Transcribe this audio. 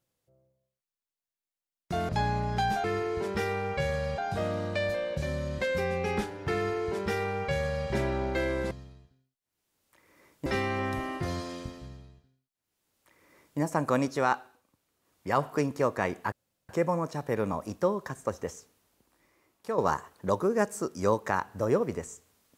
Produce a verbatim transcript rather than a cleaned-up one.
皆さんこんにちは。八尾福音教会あけぼのチャペルの伊藤勝利です。今日はろくがつようか土曜日です。